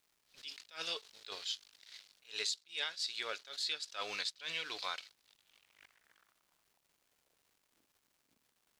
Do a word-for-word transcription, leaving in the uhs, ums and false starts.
Dictado dos. El espía siguió al taxi hasta un extraño lugar.